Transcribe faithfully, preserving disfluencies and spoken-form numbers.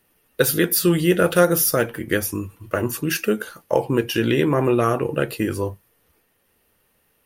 Es wird zu jeder Tageszeit gegessen, beim Frühstück auch mit Gelee, Marmelade oder Käse.